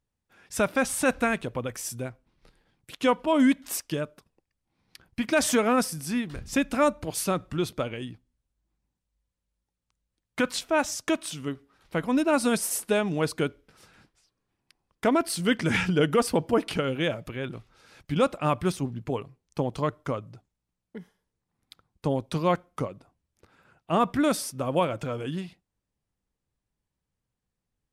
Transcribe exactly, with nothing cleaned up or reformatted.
Ça fait sept ans qu'il n'y a pas d'accident. Puis qu'il n'y a pas eu de ticket. Puis que l'assurance, il dit, ben, c'est trente pour cent de plus pareil. Que tu fasses ce que tu veux. Fait qu'on est dans un système où est-ce que... Comment tu veux que le, le gars soit pas écœuré après, là? Puis là, en plus, oublie pas, là, ton truck code. Ton truck code. En plus d'avoir à travailler,